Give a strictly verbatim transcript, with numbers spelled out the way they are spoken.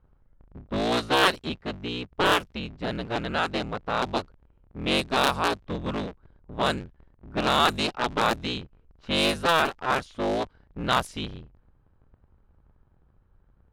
दो हज़ार इक दी भारती जनगणना दे मताबक मेघाहातुबुरु वन ग्रां दी आबादी छे ज्हार अट्ठ सौ नासी ही।